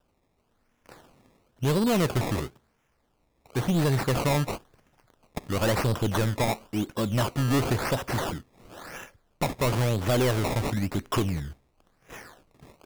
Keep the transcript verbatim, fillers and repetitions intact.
Mais revenons à notre sujet. Au fil des années soixante, la relation entre Giampa et Oddmar Puzo s'est fortifiée, partageant valeurs et sensibilités communes.